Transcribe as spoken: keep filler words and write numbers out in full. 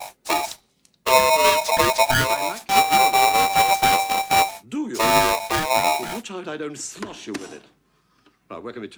Do you? Well, watch out I don't smash you with it. Right, where can we turn?